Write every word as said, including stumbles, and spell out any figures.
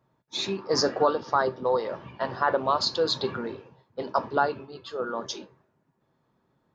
She is a qualified lawyer and had a master's degree in applied meteorology.